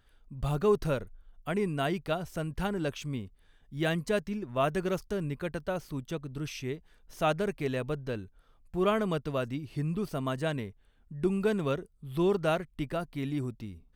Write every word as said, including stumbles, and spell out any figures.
भागवथर आणि नायिका संथानलक्ष्मी यांच्यातील वादग्रस्त निकटता सूचक दृश्ये सादर केल्याबद्दल पुराणमतवादी हिंदू समाजाने डुंगनवर जोरदार टीका केली होती.